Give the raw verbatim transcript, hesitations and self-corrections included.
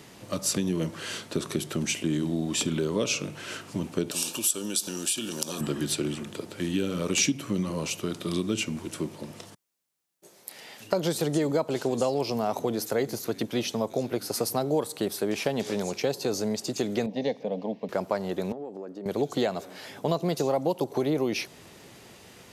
оцениваем, так сказать, в том числе и усилия ваши. Вот, поэтому тут совместными усилиями надо добиться результата. И я рассчитываю на вас, что эта задача будет выполнена. Также Сергею Гапликову доложено о ходе строительства тепличного комплекса «Сосногорский». В совещании принял участие заместитель гендиректора группы компании «Ренова» Владимир Лукьянов. Он отметил работу курирующих